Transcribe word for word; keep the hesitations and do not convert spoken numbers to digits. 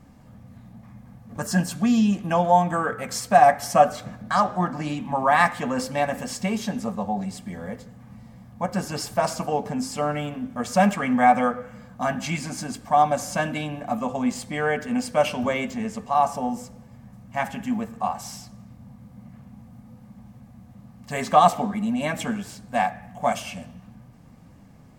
But since we no longer expect such outwardly miraculous manifestations of the Holy Spirit, what does this festival concerning, or centering rather, on Jesus' promised sending of the Holy Spirit in a special way to his apostles have to do with us? Today's gospel reading answers that question.